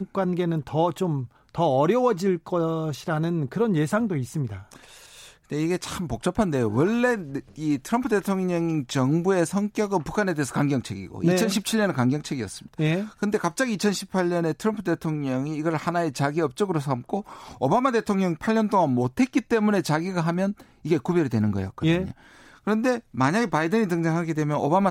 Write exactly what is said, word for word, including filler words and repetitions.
관계는 더 좀 더 어려워질 것이라는 그런 예상도 있습니다. 근데 이게 참 복잡한데요. 원래 이 트럼프 대통령 정부의 성격은 북한에 대해서 강경책이고 네. 이천십칠 년은 강경책이었습니다. 그런데 네. 갑자기 이천십팔 년에 트럼프 대통령이 이걸 하나의 자기 업적으로 삼고 오바마 대통령 팔 년 동안 못했기 때문에 자기가 하면 이게 구별이 되는 거였거든요. 네. 그런데 만약에 바이든이 등장하게 되면 오바마